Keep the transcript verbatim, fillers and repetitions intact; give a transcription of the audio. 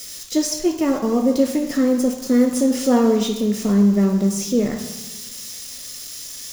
Just pick out all the different kinds of plants and flowers you can find around us here.